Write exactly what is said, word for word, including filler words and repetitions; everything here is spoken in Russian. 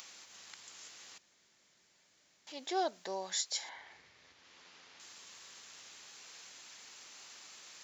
идет дождь